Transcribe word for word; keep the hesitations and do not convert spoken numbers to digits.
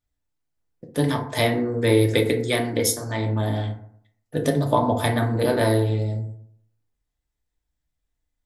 Tính học thêm về về kinh doanh để sau này mà tôi tính là khoảng một hai năm nữa là